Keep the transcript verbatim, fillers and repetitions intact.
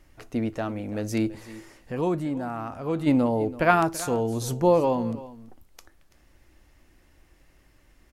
aktivitami, medzi rodina, rodinou, prácou, zborom.